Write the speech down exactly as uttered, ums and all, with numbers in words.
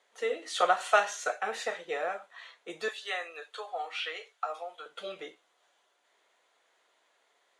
sur la face inférieure et deviennent orangés avant de tomber.